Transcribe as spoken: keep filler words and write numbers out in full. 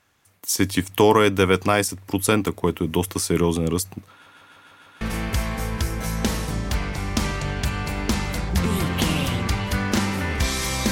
и втора е деветнайсет процента, което е доста сериозен ръст.